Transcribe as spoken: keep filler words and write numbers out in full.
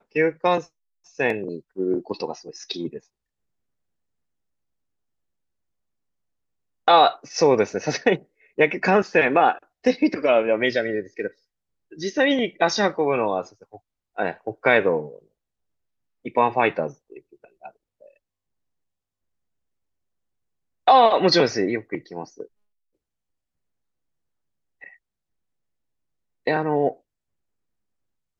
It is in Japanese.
球観戦に行くことがすごい好きです。あ、そうですね。さすがに野球観戦、まあ、テレビとかではメジャー見るんですけど、実際に足運ぶのは、そうですね、ほあ北海道の一般ファイターズっていう球団があるので。ああ、もちろんです。よく行きます。え、あの、